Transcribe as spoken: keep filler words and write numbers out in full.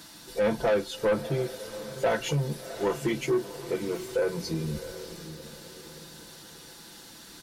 Anti-Scrunti faction were featured in the fanzine.